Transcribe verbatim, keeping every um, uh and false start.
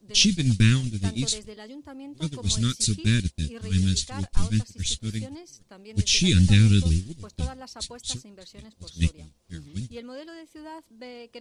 she'd been bound to the East. Whether it was not so bad at that time as to have prevented her scouting, which she undoubtedly would have done. She was making a fair win.